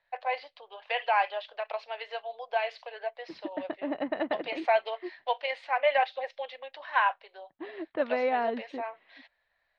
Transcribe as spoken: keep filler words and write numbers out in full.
Atrás de tudo, verdade. Acho que da próxima vez eu vou mudar a escolha da pessoa, viu? Vou pensar, do... vou pensar melhor, acho que eu respondi muito rápido. Também acho. Pensar...